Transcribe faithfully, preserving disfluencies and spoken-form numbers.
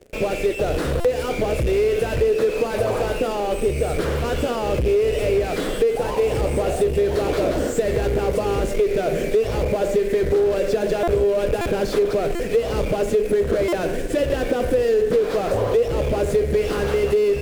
Pass it up. They are pass it, that is the father attack it up. Attack it, hey, because they are passive back. Say that a basket. They are passive board, charge a load that a shipper. They are passive crayon. Say that a fail paper. They are passive and it is.